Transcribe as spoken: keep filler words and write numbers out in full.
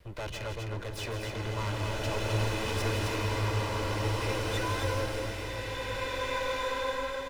Darci la convocazione di domani, ciao a tutti.